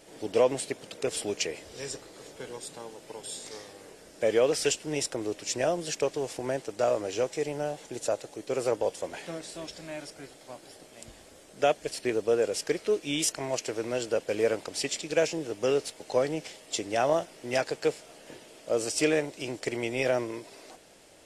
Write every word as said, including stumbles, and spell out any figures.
подробности по такъв случай. Не за какъв период става въпрос? Периода също не искам да уточнявам, защото в момента даваме жокери на лицата, които разработваме. Тоест още не е разкрито това престъпление? Да, предстои да бъде разкрито и искам още веднъж да апелирам към всички граждани да бъдат спокойни, че няма някакъв засилен инкриминиран